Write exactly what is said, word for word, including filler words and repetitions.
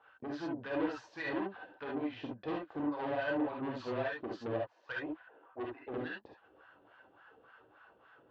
Is it then a sin that we should take from the land one whose life is not safe within it?